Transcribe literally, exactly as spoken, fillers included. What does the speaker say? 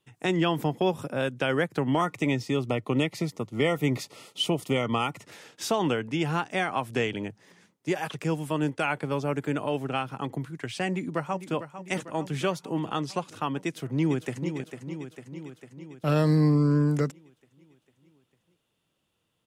En Jan van Gogh, uh, director marketing en sales bij Connexus, dat wervingssoftware maakt. Sander, die H R-afdelingen, die eigenlijk heel veel van hun taken wel zouden kunnen overdragen aan computers. Zijn die überhaupt wel echt enthousiast om aan de slag te gaan met dit soort nieuwe technieken? Um, dat...